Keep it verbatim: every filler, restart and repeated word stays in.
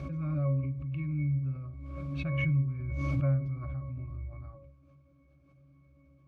I will begin the section with bands that have more than one album.